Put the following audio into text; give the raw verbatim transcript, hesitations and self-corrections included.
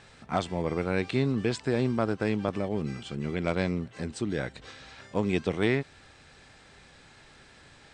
Asmo berberarekin beste hainbat eta hainbat lagun, soinugelaren entzuleak. Ongi etorri.